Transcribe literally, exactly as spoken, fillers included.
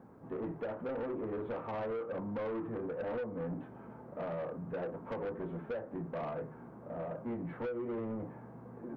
It definitely is a higher emotive element uh, that the public is affected by. Uh, in trading,